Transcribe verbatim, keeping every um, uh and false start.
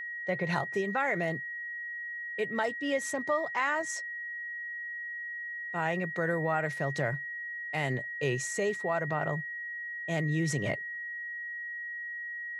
that could help the environment. It might be as simple as buying a Brita water filter and a safe water bottle and using it.